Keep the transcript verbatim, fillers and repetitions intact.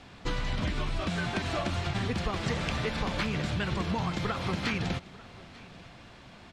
It's about death, it's about meaning. Men are from Mars, but I'm from Venus.